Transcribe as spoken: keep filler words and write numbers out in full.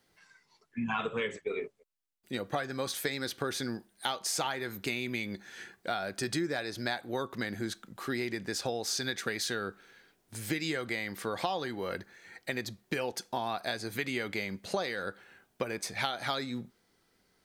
Now the players' ability. You know, probably the most famous person outside of gaming uh, to do that is Matt Workman, who's created this whole Cinetracer video game for Hollywood, and it's built uh, as a video game player, but it's how how you